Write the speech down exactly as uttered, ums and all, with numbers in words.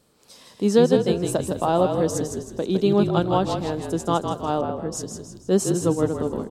These are the things that defile a person, but eating with unwashed hands does not defile a person. This is the word of the Lord.